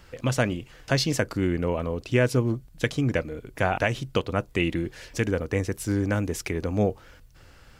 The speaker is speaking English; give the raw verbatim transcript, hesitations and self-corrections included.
まさに最新作のあの Tears of the Kingdom が大ヒットとなっているゼルダの伝説なんですけれども、